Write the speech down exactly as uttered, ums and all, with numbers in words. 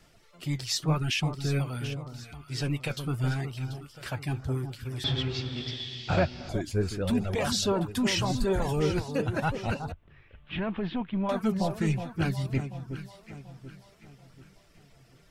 qui est l'histoire d'un chanteur euh, des années quatre-vingts qui, qui craque un peu, qui veut se suicider. Enfin, c'est, c'est, c'est toute personne, tout chanteur. Euh... J'ai l'impression qu'ils m'ont un peu pompé la vie.